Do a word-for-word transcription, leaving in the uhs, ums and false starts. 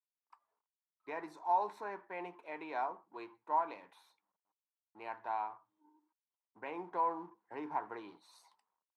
There is also a picnic area with toilets near the Barrington River Bridge.